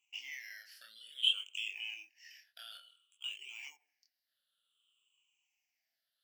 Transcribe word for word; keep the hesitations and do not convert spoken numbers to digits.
hear from you, Shakti, and uh, I, you know, I hope